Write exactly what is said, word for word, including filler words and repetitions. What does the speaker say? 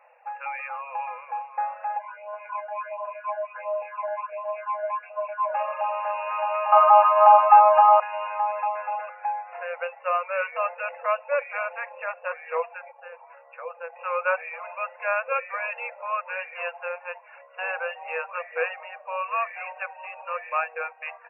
Seven summers of the trust were perfect, just as Joseph said, chosen so that youth was gathered ready for the years ahead. Seven years of fame full of Egypt did not mind a bit.